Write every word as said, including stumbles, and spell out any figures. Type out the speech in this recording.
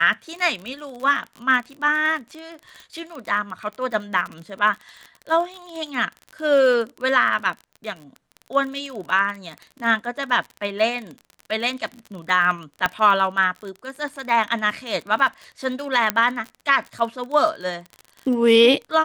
อ่ะที่ไหนไม่รู้ว่ามาที่บ้านชื่อชื่อหนูดำอ่ะเขาตัวดำๆใช่ป่ะแล้วเฮงๆอ่ะคือเวลาแบบอย่างอ้วนไม่อยู่บ้านเนี่ยนางก็จะแบบไปเล่นไปเล่นกับหนูดำแต่พอเรามาปุ๊บก็จะแสดงอาณาเขตว่าแบบฉันดูแลบ้านนะกัดเขาซะเวอร์เลยอุ๊ยแล้ว